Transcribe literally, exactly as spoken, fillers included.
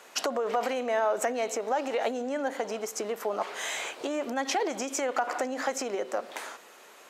чтобы во время занятий в лагере они не находились в телефонах. И вначале дети как-то не хотели это